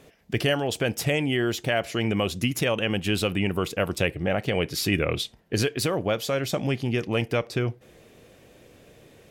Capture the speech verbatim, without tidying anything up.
The camera will spend ten years capturing the most detailed images of the universe ever taken. Man, I can't wait to see those. Is there, is there a website or something we can get linked up to?